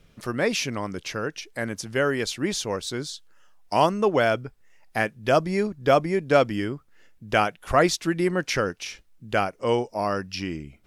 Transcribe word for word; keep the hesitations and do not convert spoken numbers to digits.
information on the church and its various resources on the web at w w w dot christ redeemer church dot org.